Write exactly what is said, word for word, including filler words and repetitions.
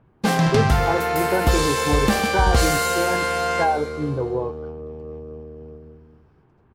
This has returned to his more extravagant style in the work.